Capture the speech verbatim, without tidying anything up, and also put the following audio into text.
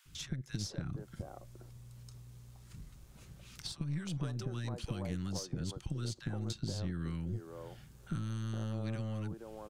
Check this out. So here's my delay plugin. Let's see. Let's pull this down to zero. Uh, we don't want to